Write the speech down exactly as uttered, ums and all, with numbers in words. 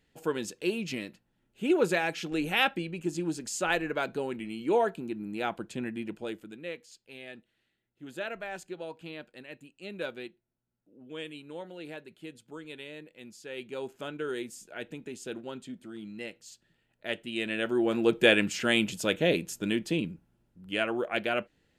from his agent, he was actually happy because he was excited about going to New York and getting the opportunity to play for the Knicks. And he was at a basketball camp, and at the end of it, when he normally had the kids bring it in and say, go Thunder, I think they said one, two, three, Knicks at the end, and everyone looked at him strange. It's like, hey, it's the new team. You gotta, I got to